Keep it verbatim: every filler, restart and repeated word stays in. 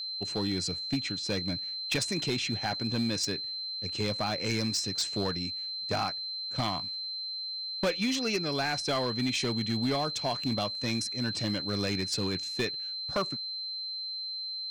for you as a featured segment, just in case you happen to miss it at K F I A M six forty dot com. But usually in the last hour of any show we do, we are talking about things entertainment related, so it fit perfectly.